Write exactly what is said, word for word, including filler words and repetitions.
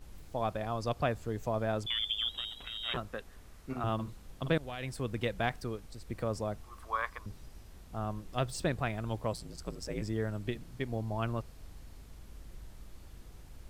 five hours. I played through five hours, but um, I've been waiting sort of to get back to it just because like with work and um, I've just been playing Animal Crossing just because it's easier and a bit bit more mindless.